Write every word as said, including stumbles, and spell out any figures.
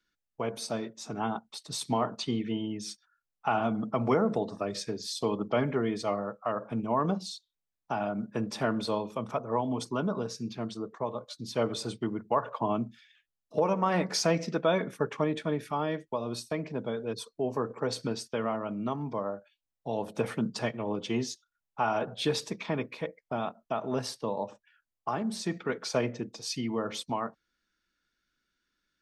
websites and apps to smart T Vs um, and wearable devices. So the boundaries are, are enormous um, in terms of, in fact, they're almost limitless in terms of the products and services we would work on. What am I excited about for twenty twenty-five? Well, I was thinking about this over Christmas. There are a number of different technologies. Uh, just to kind of kick that, that list off, I'm super excited to see where smart